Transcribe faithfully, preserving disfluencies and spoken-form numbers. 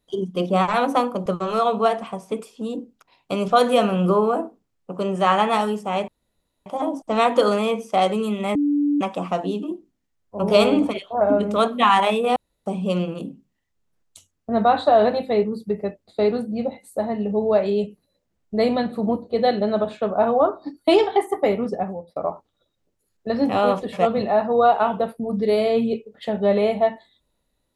قلتك يعني أنا مثلا كنت بمر بوقت حسيت فيه اني فاضية من جوه، وكنت زعلانة اوي ساعتها. سمعت اغنية سألوني الناس عنك يا حبيبي، وكأن اوه، حلوة فيروز أوي. بترد عليا، فهمني. انا بعشق اغاني فيروز بجد. فيروز دي بحسها اللي هو ايه، دايما في مود كده اللي انا بشرب قهوة. هي بحس فيروز قهوة بصراحة. لازم تكوني اه بتشربي فعلا. القهوة قاعدة في مود رايق شغلاها.